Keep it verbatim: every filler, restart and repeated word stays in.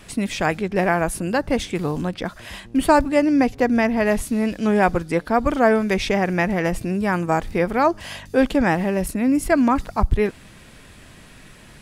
sinif şagirdləri arasında təşkil olunacaq. Müsabiqənin məktəb mərhələsinin noyabr-dekabr, rayon və şəhər mərhələsinin yanvar-fevral, ölkə mərhələsinin isə mart-aprel